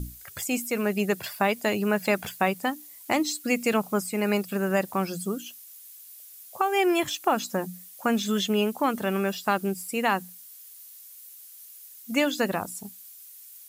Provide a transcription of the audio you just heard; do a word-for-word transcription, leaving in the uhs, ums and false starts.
que preciso ter uma vida perfeita e uma fé perfeita antes de poder ter um relacionamento verdadeiro com Jesus? Qual é a minha resposta quando Jesus me encontra no meu estado de necessidade? Deus da graça.